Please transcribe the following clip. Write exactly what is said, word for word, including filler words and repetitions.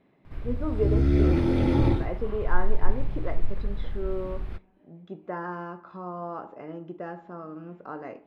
There's no weirdest thing, but actually I only, I only keep like searching through guitar chords and then guitar songs or like